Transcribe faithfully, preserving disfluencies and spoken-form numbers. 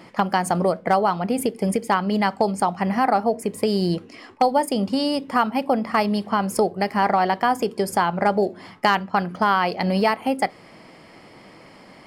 ทำการสำรวจระหว่างวันที่สิบถึงสิบสามมีนาคมสองพันห้าร้อยหกสิบสี่พบว่าสิ่งที่ทำให้คนไทยมีความสุขนะคะร้อยละ เก้าสิบจุดสาม ระบุการผ่อนคลายอนุญาตให้จัด